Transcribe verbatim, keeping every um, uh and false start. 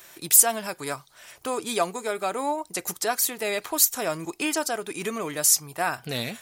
입상을 하고요. 또 이 연구 결과로 이제 국제학술대회 포스터 연구 일 저자로도 이름을 올렸습니다. 네.